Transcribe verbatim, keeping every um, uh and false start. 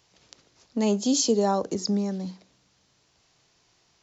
найди сериал измены